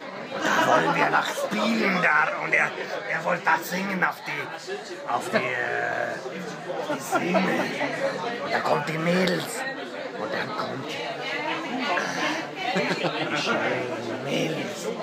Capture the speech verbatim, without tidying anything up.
Und da wollen wir nach spielen da. Und er, er wollte das singen auf die, auf die, äh, auf die Sinne. Und da kommt die Mädels. Und dann kommt die schönen Mädels.